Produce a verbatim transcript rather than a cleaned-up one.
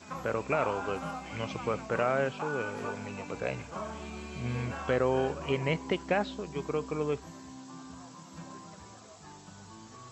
Pero claro, pues, no se puede esperar eso de, de un niño pequeño. Mm, pero en este caso yo creo que lo de